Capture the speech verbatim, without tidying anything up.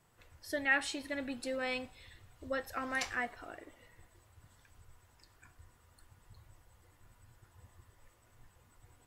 So now she's going to be doing what's on my iPod.